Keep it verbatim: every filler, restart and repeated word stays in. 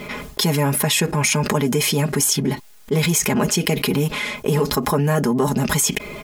qui avait un fâcheux penchant pour les défis impossibles, les risques à moitié calculés et autres promenades au bord d'un précipice.